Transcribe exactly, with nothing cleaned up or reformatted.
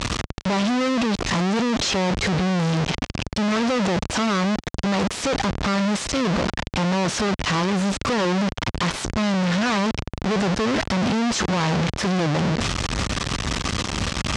Bahir a little chair to be made, in order that Tom might sit upon his table, and also palaces gold, a span high, with a door an inch wide to live in.